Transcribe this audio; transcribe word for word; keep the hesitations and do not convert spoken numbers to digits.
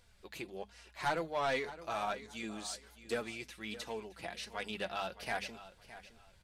Okay, well, how do I uh, use W three total cache if I need a uh, caching?